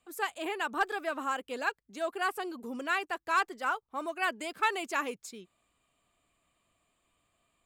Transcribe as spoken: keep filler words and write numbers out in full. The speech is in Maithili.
सबसँ एहन अभद्र व्यवहार केलक जे ओकरा सङ्ग घुमनाय तँ कात जाउ, हम ओकरा देखय नहि चाहैत छी!